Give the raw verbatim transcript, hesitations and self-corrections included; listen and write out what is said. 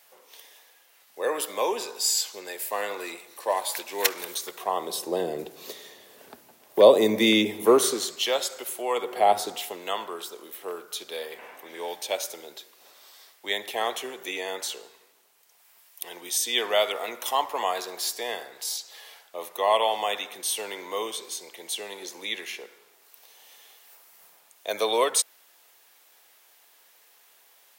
Where was Moses when they finally crossed the Jordan into the promised land? Well, in the verses just before the passage from Numbers that we've heard today from the Old Testament, we encounter the answer. And we see a rather uncompromising stance of God Almighty concerning Moses and concerning his leadership. And the Lord